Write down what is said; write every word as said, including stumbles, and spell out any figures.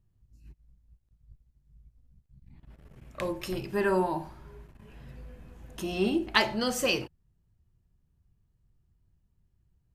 Ok, pero... ¿Qué? Ay, no sé.